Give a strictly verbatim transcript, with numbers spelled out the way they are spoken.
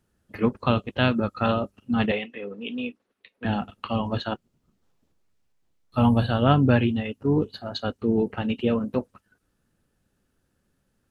grup kalau kita bakal ngadain reuni ini. Nah, kalau nggak salah, kalau nggak salah Mbak Rina itu salah satu panitia untuk